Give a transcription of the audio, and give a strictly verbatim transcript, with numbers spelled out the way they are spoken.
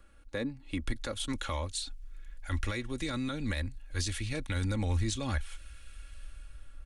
Then he picked up some cards and played with the unknown men as if he had known them all his life.